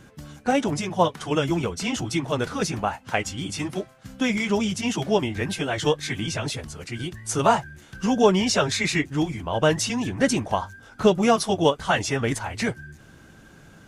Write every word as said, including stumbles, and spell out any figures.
该种镜框除了拥有金属镜框的特性外，还极易亲肤，对于容易金属过敏人群来说是理想选择之一。此外，如果您想试试如羽毛般轻盈的镜框，可不要错过碳纤维材质。